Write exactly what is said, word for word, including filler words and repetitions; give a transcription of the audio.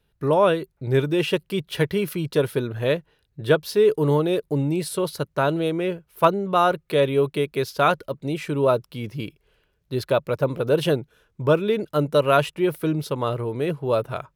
Ploy निर्देशक की छठी feature film है जब से उन्होंने उन्नीस सौ सत्तानवे में फ़न बार कैरियोके के साथ अपनी शुरुआत की थी, जिसका प्रथम प्रदर्शन बर्लिन अंतर्राष्ट्रीय फ़िल्म समारोह में हुआ था।